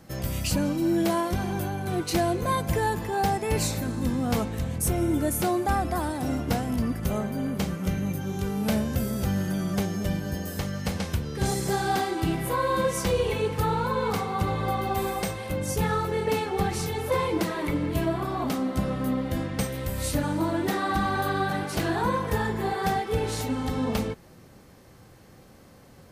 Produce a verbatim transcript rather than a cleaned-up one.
手拉着那哥哥的手，送歌送到大门口。哥哥你走西口，小妹妹我实在难留。手拉着哥哥的手。